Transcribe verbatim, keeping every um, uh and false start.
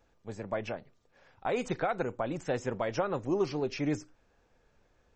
в Азербайджане. А эти кадры полиция Азербайджана выложила через